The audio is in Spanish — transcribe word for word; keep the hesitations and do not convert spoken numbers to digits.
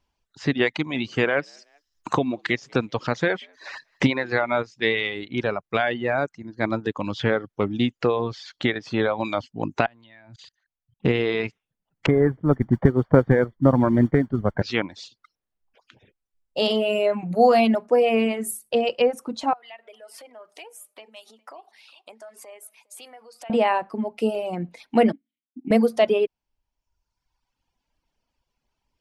sería que me dijeras como que se te antoja hacer. ¿Tienes ganas de ir a la playa? ¿Tienes ganas de conocer pueblitos? ¿Quieres ir a unas montañas? Eh, ¿Qué es lo que a ti te gusta hacer normalmente en tus vacaciones? Eh, bueno, pues eh, he escuchado hablar de los cenotes de México, entonces sí me gustaría como que, bueno, me gustaría ir